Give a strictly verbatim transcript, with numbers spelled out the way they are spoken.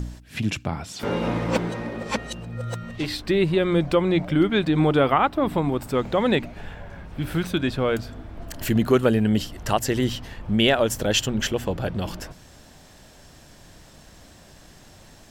Viel Spaß. Ich stehe hier mit Dominik Glöbel, dem Moderator von Woodstock. Dominik, wie fühlst du dich heute? Ich fühle mich gut, weil ich nämlich tatsächlich mehr als drei Stunden geschlafen habe heute Nacht.